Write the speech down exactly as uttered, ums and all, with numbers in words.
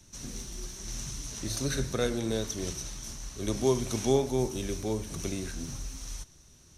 И слышит правильный ответ. Любовь к Богу и любовь к ближнему.